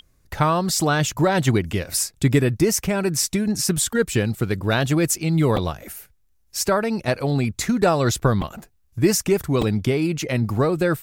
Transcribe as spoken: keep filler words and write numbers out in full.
com slash graduate gifts to get a discounted student subscription for the graduates in your life. Starting at only two dollars per month, this gift will engage and grow their